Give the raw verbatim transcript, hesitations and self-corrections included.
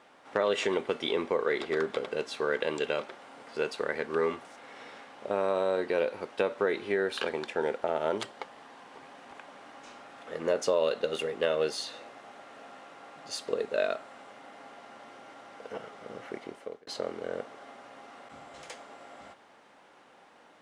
Probably shouldn't have put the input right here, but that's where it ended up, because that's where I had room. Uh, got it hooked up right here so I can turn it on. And that's all it does right now is display that. I don't know if we can focus on that.